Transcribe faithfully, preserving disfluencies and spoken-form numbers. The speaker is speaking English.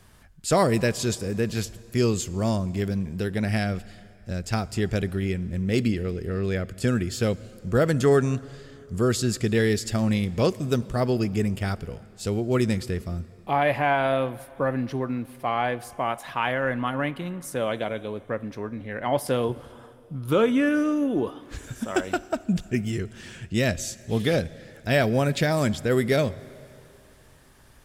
Sorry, that's just that just feels wrong given they're going to have uh, top-tier pedigree and, and maybe early early opportunity. So Brevin Jordan versus Kadarius Toney, both of them probably getting capital. So what, what do you think, Stefan? I have Brevin Jordan five spots higher in my ranking, so I got to go with Brevin Jordan here. Also, the U. Sorry. The U. Yes. Well, good. Yeah, won a challenge. There we go.